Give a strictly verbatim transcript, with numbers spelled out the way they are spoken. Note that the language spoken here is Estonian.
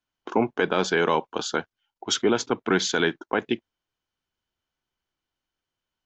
Trump edasi Euroopasse, kus külastab Brüsselit, Vatikani